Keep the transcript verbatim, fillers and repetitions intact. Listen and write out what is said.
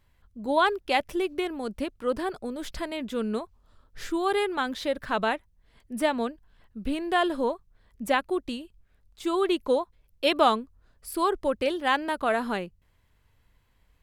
গোয়ান ক্যাথলিকদের মধ্যে প্রধান অনুষ্ঠানের জন্য শুয়োরের মাংসের খাবার, যেমন ভিন্দালহো, জাকুটি, চৌরিকো এবং সোরপোটেল রান্না করা হয়।